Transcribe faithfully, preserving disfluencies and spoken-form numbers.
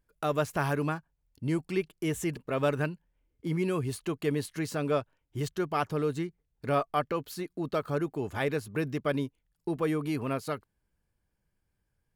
अवस्थाहरूमा, nucleic acid प्रवर्धन, इम्युनोहिस्टोकेमिस्ट्रीसँग histopathology र अटोप्सी ऊतकहरूको भाइरस वृद्धि पनि उपयोगी हुन सक्